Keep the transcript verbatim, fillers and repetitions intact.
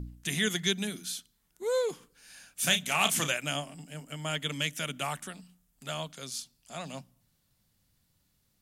to hear the good news. Woo! Thank God for that. Now, am, am I going to make that a doctrine? No, because I don't know.